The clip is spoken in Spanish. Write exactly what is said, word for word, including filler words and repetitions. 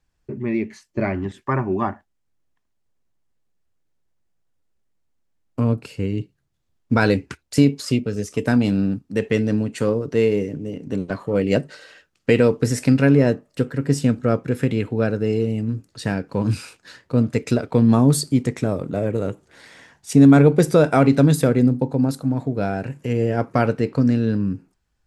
medio extraños para jugar. Ok. Vale. Sí, sí, pues es que también depende mucho de, de, de la jugabilidad. Pero pues es que en realidad yo creo que siempre va a preferir jugar de, mm, o sea, con, con tecla, con mouse y teclado, la verdad. Sin embargo, pues to- ahorita me estoy abriendo un poco más como a jugar, eh, aparte con el,